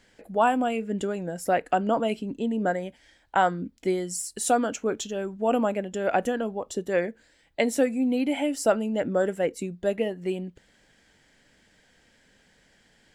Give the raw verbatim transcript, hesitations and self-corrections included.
Why am I even doing this? Like, I'm not making any money. Um, there's so much work to do. What am I going to do? I don't know what to do. And so you need to have something that motivates you bigger than